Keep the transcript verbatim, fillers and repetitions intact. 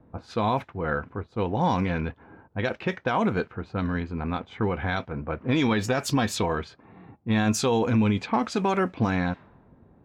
a software for so long, and I got kicked out of it for some reason. I'm not sure what happened, but anyways, that's my source. And so, and when he talks about our plan,